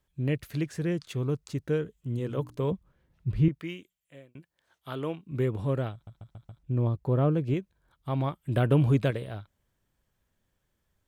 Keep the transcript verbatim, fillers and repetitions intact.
ᱱᱮᱴᱯᱷᱞᱤᱠᱥ ᱨᱮ ᱪᱚᱞᱚᱛ ᱪᱤᱛᱟᱹᱨ ᱧᱮᱞ ᱚᱠᱛᱚ ᱵᱷᱤ ᱯᱤ ᱮᱱ ᱟᱞᱚᱢ ᱵᱮᱵᱚᱦᱟᱨᱼᱟ ᱾ ᱱᱚᱣᱟ ᱠᱚᱨᱟᱣ ᱞᱟᱹᱜᱤᱫ ᱟᱢᱟᱜ ᱰᱟᱸᱰᱚᱢ ᱦᱩᱭ ᱫᱟᱲᱮᱭᱟᱜᱼᱟ ᱾